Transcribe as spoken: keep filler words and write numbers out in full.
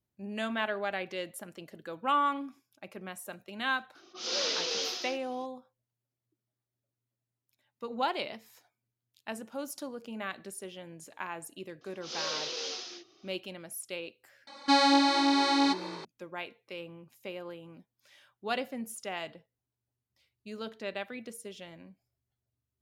no matter what I did, something could go wrong. I could mess something up. I could fail. But what if, as opposed to looking at decisions as either good or bad, making a mistake, doing the right thing, failing, what if instead you looked at every decision